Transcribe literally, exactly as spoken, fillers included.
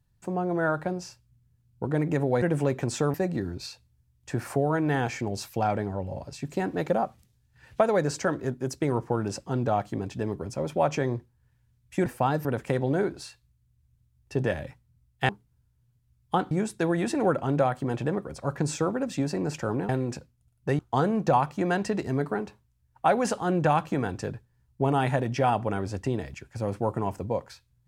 among Americans, we're going to give away relatively conservative figures to foreign nationals flouting our laws. You can't make it up. By the way, this term, it, it's being reported as undocumented immigrants. I was watching five of cable news today, and un, used, they were using the word undocumented immigrants. Are conservatives using this term now? And they undocumented immigrant? I was undocumented when I had a job when I was a teenager because I was working off the books.